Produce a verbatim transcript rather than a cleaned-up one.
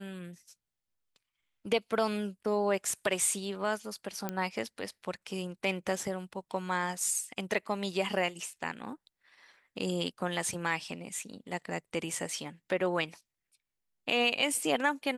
mm, de pronto expresivas los personajes, pues porque intenta ser un poco más, entre comillas, realista, ¿no? Eh, con las imágenes y la caracterización. Pero bueno, eh, es cierto, aunque